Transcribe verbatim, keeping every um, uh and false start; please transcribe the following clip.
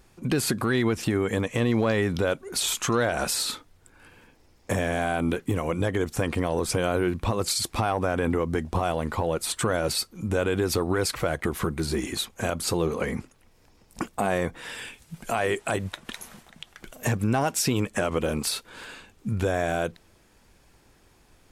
disagree with you in any way that stress and, you know, negative thinking, all those things, let's just pile that into a big pile and call it stress, that it is a risk factor for disease. Absolutely. I, I, I have not seen evidence that